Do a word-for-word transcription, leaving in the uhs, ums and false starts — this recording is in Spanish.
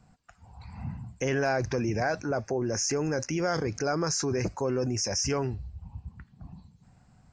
En la actualidad la población nativa reclama su descolonización.